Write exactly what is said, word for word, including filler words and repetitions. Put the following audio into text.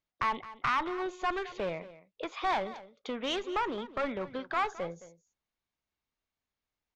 An annual summer fair is held to raise money for local causes.